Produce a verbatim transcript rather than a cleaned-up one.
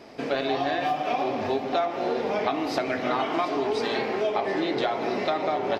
पहले है उपभोक्ता को हम संगठनात्मक रूप से अपनी जागरूकता का